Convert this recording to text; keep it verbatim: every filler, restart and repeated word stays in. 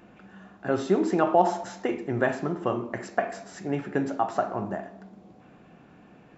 I assume Singapore's state investment firm expects significant upside on that